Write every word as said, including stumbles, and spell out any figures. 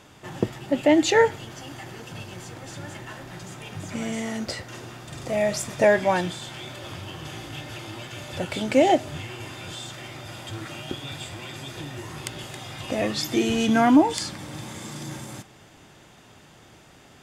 adventure. And there's the third one. Looking good. There's the normals.